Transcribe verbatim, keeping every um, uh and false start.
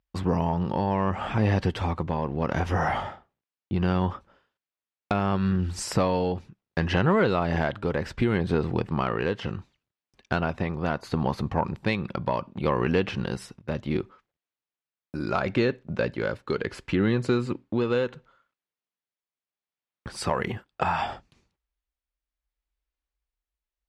was wrong, or I had to talk about whatever, you know. Um, so in general, I had good experiences with my religion. And I think that's the most important thing about your religion, is that you like it, that you have good experiences with it. Sorry. Uh,